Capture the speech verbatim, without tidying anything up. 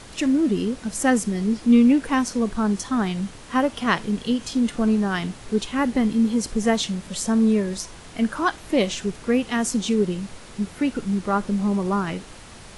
Mister Moody of Sesmond, near Newcastle upon Tyne, had a cat in eighteen twenty-nine, which had been in his possession for some years, and caught fish with great assiduity, and frequently brought them home alive.